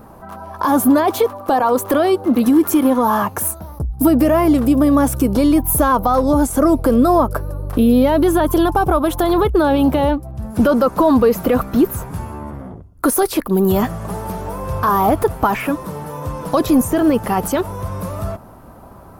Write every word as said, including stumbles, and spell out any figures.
А значит, пора устроить бьюти-релакс. Выбирай любимые маски для лица, волос, рук и ног. И обязательно попробуй что-нибудь новенькое. Додо-комбо из трех пиц. Кусочек мне. А этот Паше. Очень сырный Кате.